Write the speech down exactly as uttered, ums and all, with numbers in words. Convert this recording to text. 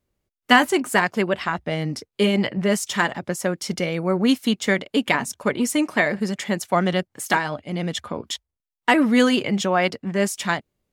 That's exactly what happened in this chat episode today, where we featured a guest, Courtney Saint Clair, who's a transformative style and image coach. I really enjoyed this chat.